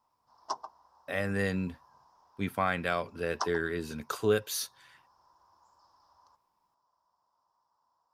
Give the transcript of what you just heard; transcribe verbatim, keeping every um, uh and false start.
And then we find out that there is an eclipse